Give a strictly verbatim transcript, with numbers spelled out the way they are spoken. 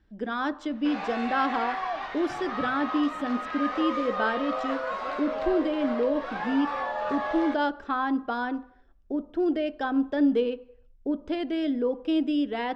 ग्रांऽ च बी जंदा हा, उस ग्रांऽ दी संस्कृति दे बारे च, उत्थूं दे लोक गीत, उत्थूं दा खान पान, उत्थूं दे कम्म धंदे, उत्थे दे लोकें दी रैह्त